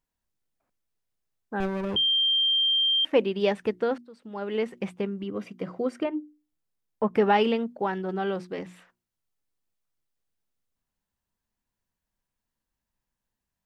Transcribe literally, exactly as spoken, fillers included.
A ver, ¿preferirías que todos tus muebles estén vivos y te juzguen o que bailen cuando no los ves?